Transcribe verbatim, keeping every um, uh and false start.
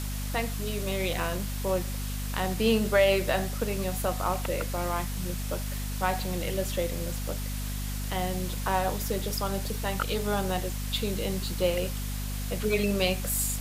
Thank you, Mary Ann, for um, being brave and putting yourself out there by writing this book, writing and illustrating this book. And I also just wanted to thank everyone that has tuned in today. It really makes